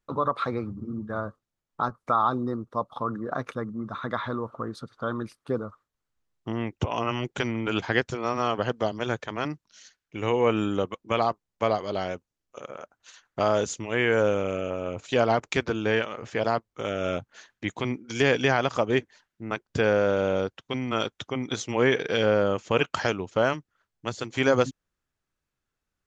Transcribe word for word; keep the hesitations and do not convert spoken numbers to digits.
اجرب حاجه جديده، اتعلم طبخه جديدة، اكله جديده، حاجه حلوه كويسه تتعمل كده. مم، طب انا ممكن الحاجات اللي انا بحب اعملها كمان، اللي هو اللي ب- بلعب بلعب العاب. آه آه اسمه ايه، آه في العاب كده، اللي هي في العاب آه بيكون ليها ليها علاقه بايه، انك ت- تكون تكون اسمه ايه، آه فريق حلو، فاهم؟ مثلا في لعبه